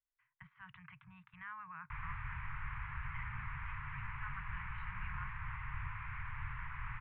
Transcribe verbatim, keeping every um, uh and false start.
a certain technique in our workshop. And this brings summer collection with us.